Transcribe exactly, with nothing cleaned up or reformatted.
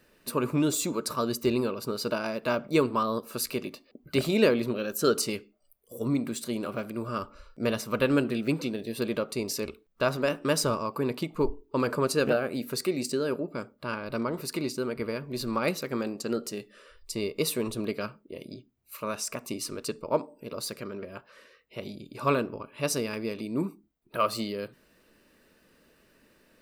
jeg tror det er et hundrede og syvogtredive stillinger eller sådan noget, så der er, der er jævnt meget forskelligt. Det hele er jo ligesom relateret til rumindustrien og hvad vi nu har. Men altså, hvordan man vil vinkle det, det er jo så lidt op til en selv. Der er så masser at gå ind og kigge på, og man kommer til at være ja. i forskellige steder i Europa. Der er, der er mange forskellige steder, man kan være. Ligesom mig, så kan man tage ned til, til Esren, som ligger ja, i Frascati, som er tæt på Rom. Eller også så kan man være her i, i Holland, hvor Hasse og jeg er lige nu. Der er også i... Øh,